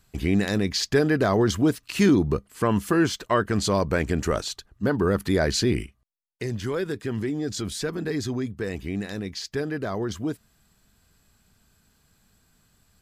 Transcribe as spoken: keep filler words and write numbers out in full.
And extended hours with Cube from First Arkansas Bank and Trust. Member F D I C. Enjoy the convenience of seven days a week banking and extended hours with